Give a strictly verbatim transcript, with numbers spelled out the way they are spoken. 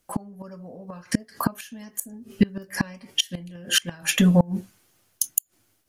Kung wurde beobachtet Kopfschmerzen, Übelkeit, Schwindel, Schlafstörungen.